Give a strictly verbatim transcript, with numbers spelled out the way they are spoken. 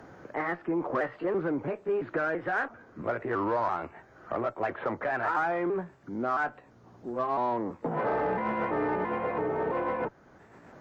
asking questions and pick these guys up? What if you're wrong? Or look like some kind of... I'm not wrong.